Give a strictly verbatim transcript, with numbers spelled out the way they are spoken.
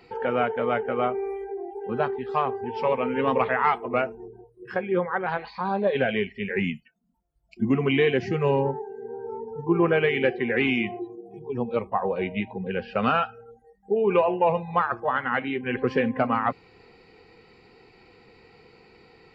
كذا كذا كذا، وذاك يخاف يتصور أن الإمام راح يعاقبه، يخليهم على هالحالة إلى ليلة العيد. يقول لهم الليلة شنو؟ يقولوا له ليلة العيد. يقول لهم ارفعوا أيديكم إلى السماء، قولوا اللهم اعف عن علي بن الحسين كما عفو